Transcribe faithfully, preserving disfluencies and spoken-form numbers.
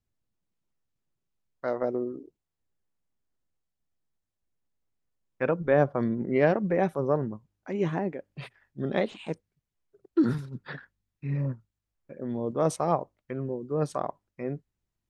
فال... يا رب يعفى يا رب يعفى ظلمة اي حاجة من اي حتة. الموضوع صعب، الموضوع صعب انت.